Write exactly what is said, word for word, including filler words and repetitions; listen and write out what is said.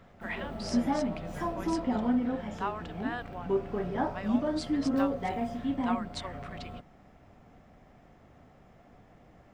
Perhaps sinking her voice a little, thou'rt a mad one. I almost misdoubt thee, thou'rt so pretty.